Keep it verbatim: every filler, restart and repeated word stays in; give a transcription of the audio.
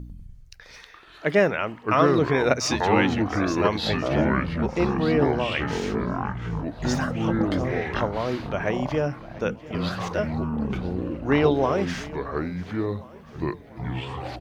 Again, I'm, I'm looking at that situation, Chris, and I'm thinking, well, in real life, is that the kind of polite behaviour that you're after? Real life? Behaviour that you're after?